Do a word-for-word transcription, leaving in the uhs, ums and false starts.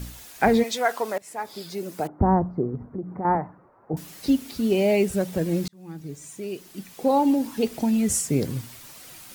A gente vai começar pedindo para a Tati explicar o que, que é exatamente um A V C e como reconhecê-lo.